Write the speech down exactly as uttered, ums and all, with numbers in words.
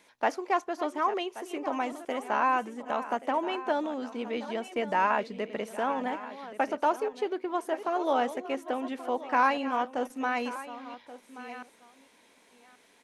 faz com que as pessoas realmente se sintam mais estressadas e tal. Está até aumentando os níveis de ansiedade, depressão, né? Faz total sentido o que você falou, essa questão de focar em notas mais